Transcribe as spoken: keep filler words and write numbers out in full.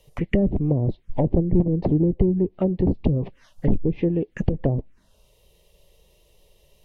Detached mass often remains relatively undisturbed, especially at the top.